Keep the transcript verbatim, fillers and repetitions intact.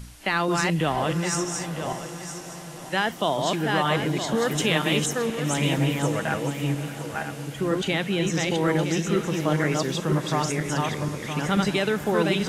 thousand dollars. That fall, she would ride in the Tour of Champions in Miami, Florida. The Tour of Champions is for an elite group of fundraisers from across the country. We come together for elite